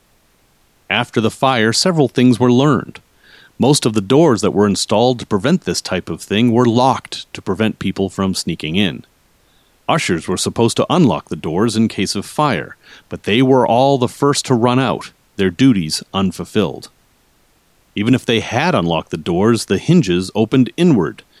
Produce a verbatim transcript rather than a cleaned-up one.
After the fire, several things were learned. Most of the doors that were installed to prevent this type of thing were locked to prevent people from sneaking in. Ushers were supposed to unlock the doors in case of fire, but they were all the first to run out, their duties unfulfilled. Even if they had unlocked the doors, the hinges opened inward,